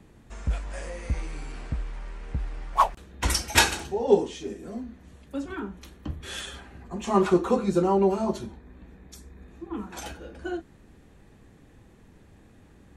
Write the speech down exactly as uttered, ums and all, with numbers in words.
Bullshit, yo. What's wrong? I'm trying to cook cookies and I don't know how to. Come on, cook.